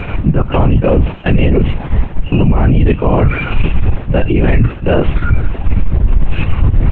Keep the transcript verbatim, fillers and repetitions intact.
the Chronicles Anil Lumani record the event thus.